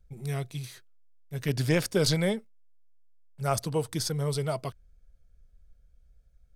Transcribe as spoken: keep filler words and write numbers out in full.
nějakých, nějaké dvě vteřiny nástupovky Samiho Zayna a pak